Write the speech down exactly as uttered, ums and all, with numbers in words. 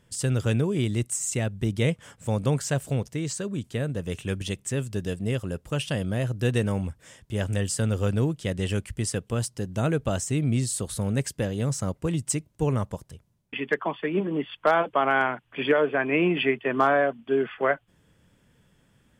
Sun Renault et Laetitia Béguin vont donc s'affronter ce week-end avec l'objectif de devenir le prochain maire de Denôme. Pierre Nelson Renault, qui a déjà occupé ce poste dans le passé, mise sur son expérience en politique pour l'emporter. J'étais conseiller municipal pendant plusieurs années. J'ai été maire deux fois.